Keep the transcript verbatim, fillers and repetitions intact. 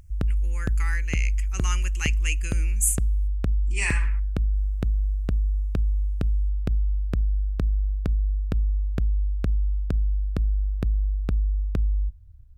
or garlic, along with like legumes. Yeah.